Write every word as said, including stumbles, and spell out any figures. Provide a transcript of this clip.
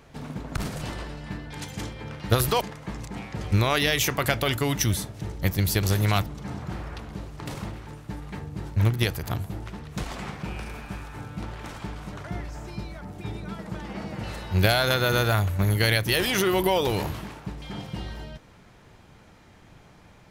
Да сдох. Но я еще пока только учусь этим всем заниматься. Ну где ты там? Да-да-да-да-да. Они говорят, я вижу его голову.